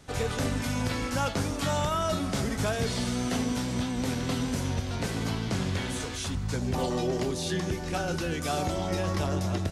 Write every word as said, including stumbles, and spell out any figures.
削りなくなる振り返るそしてもし風が見えたら